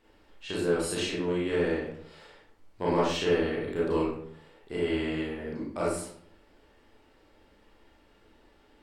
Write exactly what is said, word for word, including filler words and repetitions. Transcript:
שזה עושה שינוי ממש גדול. אז